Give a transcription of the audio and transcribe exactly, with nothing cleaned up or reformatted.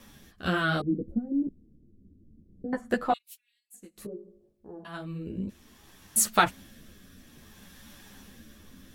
Um, that's the conference. It was um,